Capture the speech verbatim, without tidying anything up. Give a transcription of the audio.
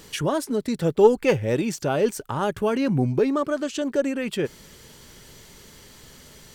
વિશ્વાસ નથી થતો કે હેરી સ્ટાઈલ્સ આ અઠવાડિયે મુંબઈમાં પ્રદર્શન કરી રહી છે.